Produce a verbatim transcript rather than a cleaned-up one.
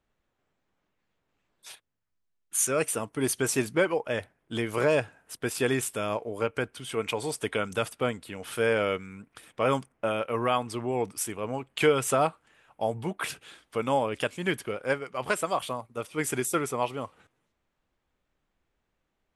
C'est vrai que c'est un peu les spécialistes. Mais bon, eh, les vrais spécialistes, hein, on répète tout sur une chanson, c'était quand même Daft Punk qui ont fait, euh, par exemple, euh, Around the World, c'est vraiment que ça, en boucle, pendant euh, quatre minutes, quoi. Eh, mais après, ça marche, hein. Daft Punk, c'est les seuls où ça marche bien.